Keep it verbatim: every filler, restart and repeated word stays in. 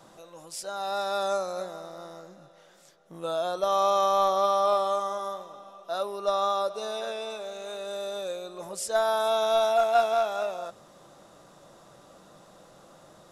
الحسين وعلى أولاد الحسين